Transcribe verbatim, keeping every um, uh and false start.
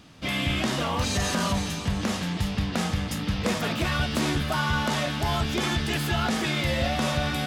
If I count to five, won't you disappear?